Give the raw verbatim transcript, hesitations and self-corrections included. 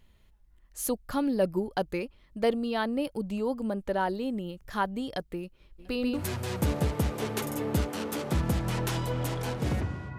ਸੂਖਮ, ਲਘੂ ਅਤੇ ਦਰਮਿਆਨੇ ਉਦਯੋਗ ਮੰਤਰਾਲੇ ਨੇ ਖਾਦੀ ਅਤੇ ਪੇਂਡੂ